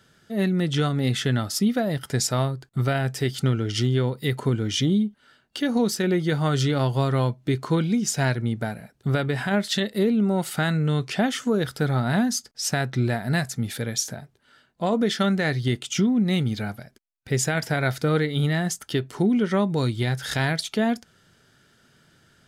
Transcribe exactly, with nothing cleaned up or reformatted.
علم جامعه شناسی و اقتصاد و تکنولوژی و اکولوژی که حوصله حاجی آقا را به کلی سر میبرد و به هرچه علم و فن و کشف و اختراع است صد لعنت میفرستد. آبشان در یک جو نمی رود. پسر طرفدار این است که پول را باید خرج کرد